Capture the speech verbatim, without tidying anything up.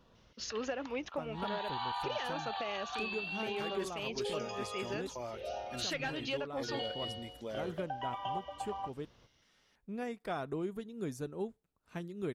O SUS era muito comum quando eu era criança, até assim, meio adolescente, com dezesseis anos. Chegar no dia da consulta. Đã gần đạt mức trước Covid. Ngay cả đối với những người dân Úc hay những người